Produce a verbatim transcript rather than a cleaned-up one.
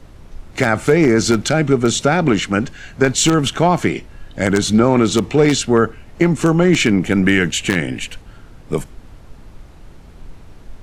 Cafe is a type of establishment that serves coffee and is known as a place where information can be exchanged. The